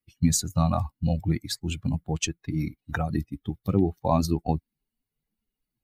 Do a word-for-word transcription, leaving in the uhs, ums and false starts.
mjesec dana mogli i službeno početi graditi tu prvu fazu od